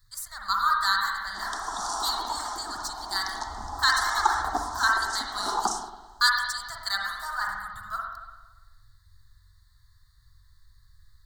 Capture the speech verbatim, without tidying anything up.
చేసిన మహాదానాల వల్ల కీర్తి అయితే వచ్చింది గాని ఖజానా మట్టుకు ఖాళీ అయిపోయింది. అందుచేత క్రమంగా వారి కుటుంబం